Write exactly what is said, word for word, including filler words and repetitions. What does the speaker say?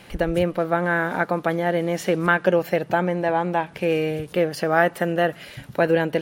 que también pues van a acompañar en ese macro certamen de bandas que, que se va a extender pues durante el